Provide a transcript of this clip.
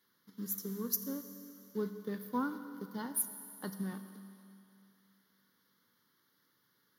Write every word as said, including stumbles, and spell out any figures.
Mister Wooster would perform the task admirably.